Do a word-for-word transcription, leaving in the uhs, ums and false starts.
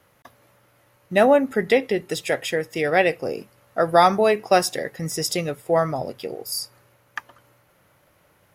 No one predicted the structure theoretically: a rhomboid cluster consisting of four molecules.